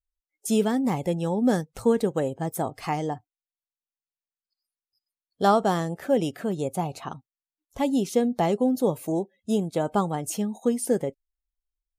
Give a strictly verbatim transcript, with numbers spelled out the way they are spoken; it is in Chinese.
挤完奶的牛们拖着尾巴走开了。老板克里克也在场，他一身白工作服，映着傍晚间灰色的